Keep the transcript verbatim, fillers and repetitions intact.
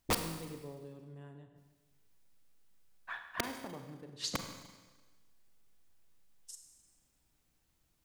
Önünde gibi oluyorum yani. Her sabah mı demiştim?